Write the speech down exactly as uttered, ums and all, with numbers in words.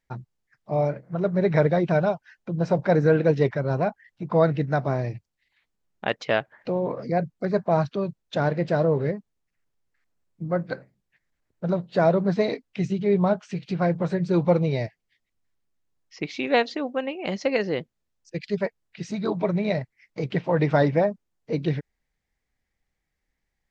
हाँ, और मतलब मेरे घर का ही था ना, तो मैं सबका रिजल्ट कल चेक कर रहा था कि कौन कितना पाया है। अच्छा। तो यार वैसे पास तो चार के चार हो गए, बट मतलब चारों में से किसी के भी मार्क्स सिक्सटी फाइव परसेंट से ऊपर नहीं है। सिक्सटी फाइव से ऊपर नहीं है, ऐसे कैसे? सिक्सटी फाइव किसी के ऊपर नहीं है। एक के फोर्टी फाइव है, एक के